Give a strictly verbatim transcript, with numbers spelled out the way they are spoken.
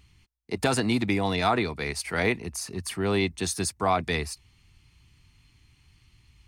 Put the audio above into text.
it doesn't need to be only audio based, right? It's it's really just this broad based.